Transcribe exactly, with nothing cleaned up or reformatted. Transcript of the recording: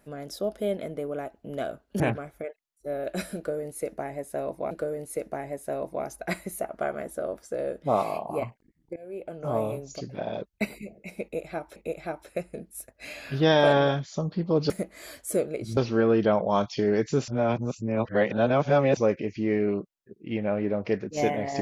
mind swapping, and they were like, no. Yeah. My friend to go and sit by herself while go and sit by herself whilst I sat by myself. So Aww. yeah, very annoying. Oh, that's too bad. it happen it happens. Yeah, but, some people just so literally just really don't want to. It's just no, it's nail right. And I know, I mean, it's like if you you know you don't get to sit next to